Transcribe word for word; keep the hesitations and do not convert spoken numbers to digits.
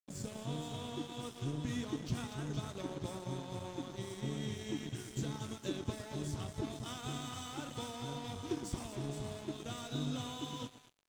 بیان کربلا بانی جمع با صفا ارباب سار الله